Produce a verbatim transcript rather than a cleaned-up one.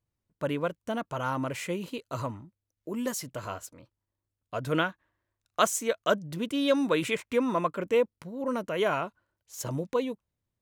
परिवर्तनपरामर्शैः अहम् उल्लसितः अस्मि, अधुना अस्य अद्वितीयं वैशिष्ट्यं मम कृते पूर्णतया समुपयुक्तम्।